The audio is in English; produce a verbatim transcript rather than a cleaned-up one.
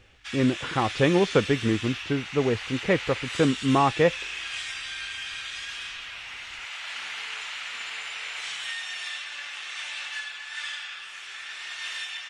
in Gauteng. Also big movement to the Western Cape. Doctor Tim Make